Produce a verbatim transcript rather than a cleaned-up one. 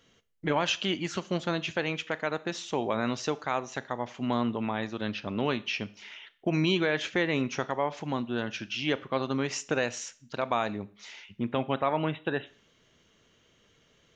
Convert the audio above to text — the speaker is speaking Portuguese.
Eu acho que isso funciona diferente para cada pessoa, né? No seu caso, você acaba fumando mais durante a noite. Comigo era diferente, eu acabava fumando durante o dia por causa do meu estresse do trabalho. Então, quando eu estava muito estressado,